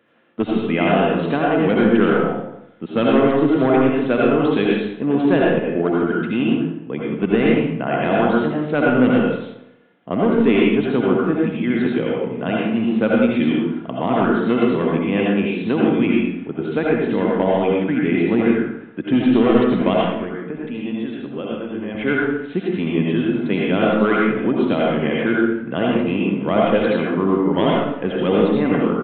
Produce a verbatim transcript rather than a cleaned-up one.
This is the Eye in the Sky Weather Journal. The sun rose this morning at seven oh six and will set at four thirteen, length of the day, nine hours and seven minutes. On this date, just over fifty years ago, in nineteen seventy-two, a moderate snowstorm began a snowy week, with the second storm following three days later. The two storms combined to bring fifteen inches to Lebanon, New Hampshire, sixteen inches to Saint Johnsbury, Woodstock, New Hampshire, nineteen in Rochester, Vermont, as well as Hanover.